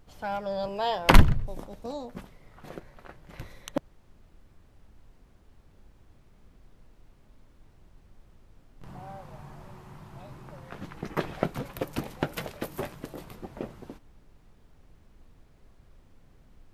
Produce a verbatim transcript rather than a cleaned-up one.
Saw me in there.